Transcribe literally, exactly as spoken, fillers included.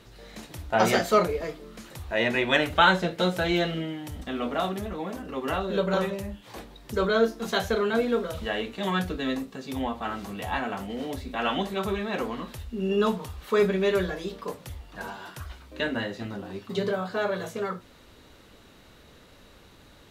O sea, sorry, ahí. Ahí en buena infancia, entonces ahí en, en Los Prados primero, ¿cómo era? Los Prados. Los Prados. Los Prados, o sea, Cerro Navia y Los Prados. Ya, ¿y en qué momento te metiste así como a farandulear, a la música? ¿A la música fue primero, ¿no? No, fue primero en la disco. Ah, ¿qué andas haciendo en la disco? Yo trabajaba en relación